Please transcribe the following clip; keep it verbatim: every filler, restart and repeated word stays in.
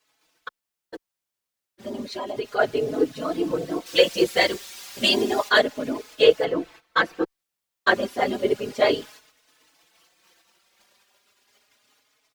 పది నిమిషాల రికార్డింగ్ ను జోరి ముందు ప్లే చేశారు. దీనిలో అరుపులు, కేకలు, ఆదేశాలు వినిపించాయి.